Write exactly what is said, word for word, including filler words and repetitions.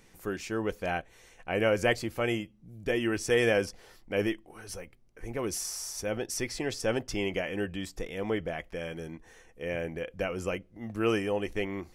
for sure with that. I know it's actually funny that you were saying that. As I think it was like I think I was seven, sixteen or seventeen and got introduced to Amway back then, and and that was like really the only thing